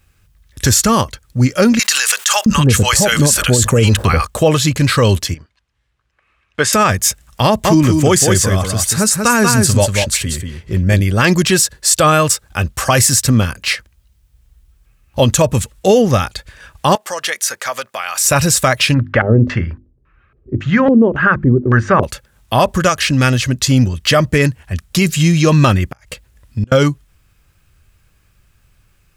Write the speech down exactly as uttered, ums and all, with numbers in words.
To start, we only deliver top-notch voiceovers that are screened by our quality control team. Besides, our pool of voiceover artists has thousands of options for you in many languages, styles, and prices to match. On top of all that, our projects are covered by our satisfaction guarantee. If you're not happy with the result, our production management team will jump in and give you your money back. No